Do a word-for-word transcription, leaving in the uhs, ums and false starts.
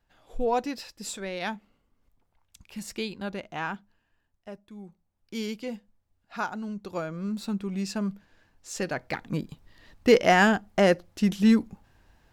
hurtigt desværre kan ske, når det er, at du ikke har nogle drømme, som du ligesom sætter gang i. Det er, at dit liv